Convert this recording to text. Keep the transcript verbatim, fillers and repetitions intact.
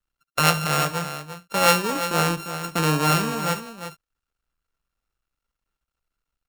I have toys, one twenty-one.